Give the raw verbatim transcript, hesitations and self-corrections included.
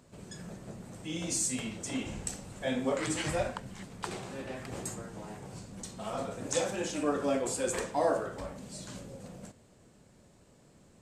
E C D. And what reason is that? The definition of vertical angles. Ah, but the definition of vertical angles says they are vertical angles.